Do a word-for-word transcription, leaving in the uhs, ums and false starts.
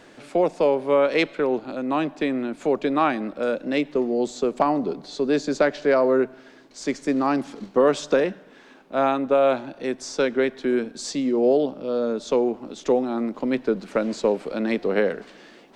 fourth of April nineteen forty-nine, uh, NATO was uh, founded. So this is actually our sixty-ninth birthday. And uh, it's uh, great to see you all uh, so strong and committed friends of uh, NATO here.